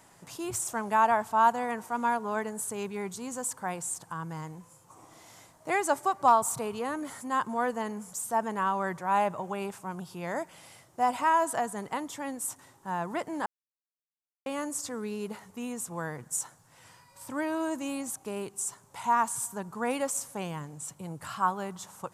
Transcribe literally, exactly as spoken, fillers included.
Peace from God our Father and from our Lord and Savior, Jesus Christ. Amen. There is a football stadium not more than seven-hour drive away from here that has as an entrance uh, written stands to read these words: "Through these gates pass the greatest fans in college football."